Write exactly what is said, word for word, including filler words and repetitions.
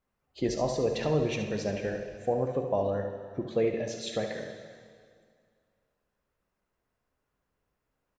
He is also a television presenter and former footballer who played as a striker.